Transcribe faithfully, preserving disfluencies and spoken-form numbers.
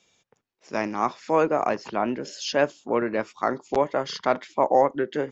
Sein Nachfolger als Landeschef wurde der Frankfurter Stadtverordnete